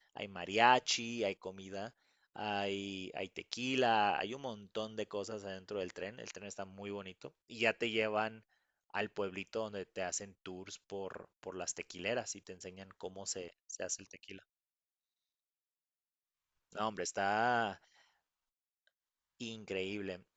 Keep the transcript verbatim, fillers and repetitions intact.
Hay mariachi, hay comida, hay, hay tequila, hay un montón de cosas adentro del tren. El tren está muy bonito y ya te llevan al pueblito donde te hacen tours por, por las tequileras y te enseñan cómo se, se hace el tequila. No, hombre, está increíble.